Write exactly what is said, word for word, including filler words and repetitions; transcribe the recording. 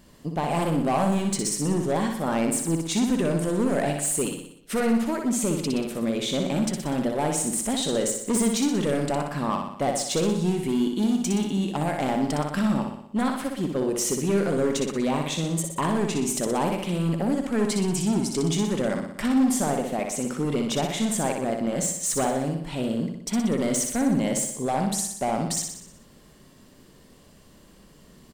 by adding volume to smooth laugh lines with Juvederm Velour X C. For important safety information and to find a licensed specialist, visit Juvederm dot com. That's J U V E D E R M dot com. Not for people with severe allergic reactions, allergies to lidocaine, or the proteins used in Juvederm. Common side effects include injection site redness, swelling, pain, tenderness, firmness, lumps, bumps,